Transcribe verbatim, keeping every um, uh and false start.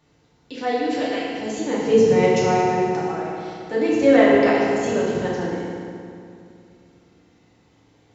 if I use right like if I see my face very dry very dark right the next day when I wake up I can see got difference one eh